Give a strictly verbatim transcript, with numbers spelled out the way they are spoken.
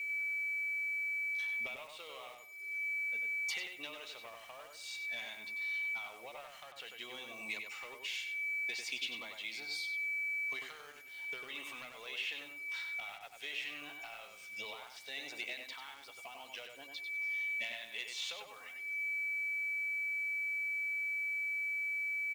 But also uh, take notice of our hearts and uh, what our hearts are doing when we approach this teaching by Jesus. We heard the reading from Revelation, uh, a vision of the last things, of the end times, the final judgment, and it's sobering.